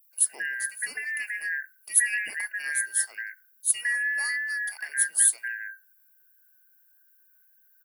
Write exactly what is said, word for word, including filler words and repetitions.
So what's the federal government does not recognize this height, so you are not allowed to ice the sun.